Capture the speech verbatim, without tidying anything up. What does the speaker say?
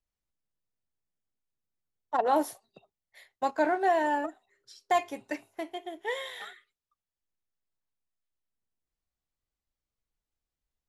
خلاص. مكرونة اشتكت.